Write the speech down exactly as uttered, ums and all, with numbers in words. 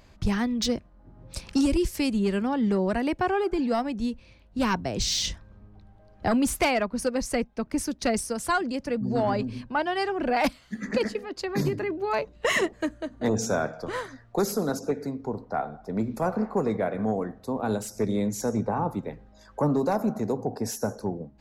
piange. Gli riferirono allora le parole degli uomini di Jabesh. È un mistero questo versetto. Che è successo? Saul dietro ai buoi, ma non era un re. Che ci faceva dietro ai buoi? Esatto. Questo è un aspetto importante. Mi fa ricollegare molto all'esperienza di Davide. Quando Davide, dopo che è stato